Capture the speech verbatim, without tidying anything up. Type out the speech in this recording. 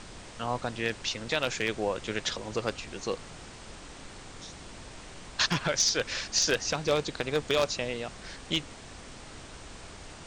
然后感觉平价的水果就是橙子和橘子。是是，香蕉就肯定跟不要钱一样，一